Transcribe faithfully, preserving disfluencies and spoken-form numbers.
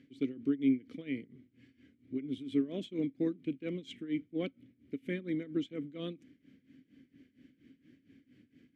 that are bringing the claim. Witnesses are also important to demonstrate what the family members have gone through.